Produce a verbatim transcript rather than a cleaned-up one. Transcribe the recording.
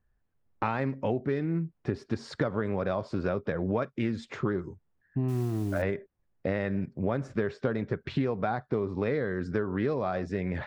I'm open to discovering what else is out there. What is true, hmm. right? And once they're starting to peel back those layers, they're realizing